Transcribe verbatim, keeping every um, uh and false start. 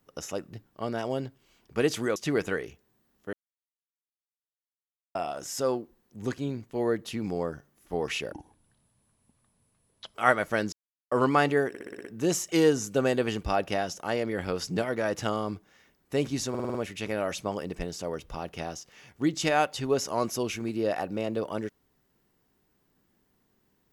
a slight on that one, but it's real. It's two or three. Uh, so looking forward to more for sure. All right, my friends. A reminder, this is the Mandovision Podcast. I am your host, Narguy Tom. Thank you so much for checking out our small independent Star Wars podcast. Reach out to us on social media at Mando under.